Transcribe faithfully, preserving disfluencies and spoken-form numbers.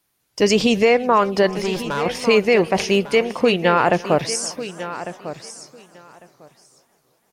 Dydy hi ddim ond yn ddydd Mawrth heddiw, felly dim cwyno ar y cwrs.